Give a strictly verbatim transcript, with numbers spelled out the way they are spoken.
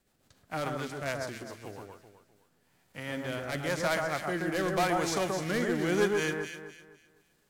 out of this passage before. And uh, I guess I, I figured everybody was so familiar with it that